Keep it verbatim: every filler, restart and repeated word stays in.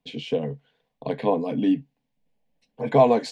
to show. I can't like leave. I can't like